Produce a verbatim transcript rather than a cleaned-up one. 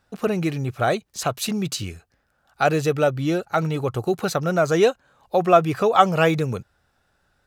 फोरोंगिरिनिफ्राय साबसिन मिथियो आरो जेब्ला बियो आंनि गथ'खौ फोसाबनो नाजायो, अब्ला बिखौ आं रायदोंमोन।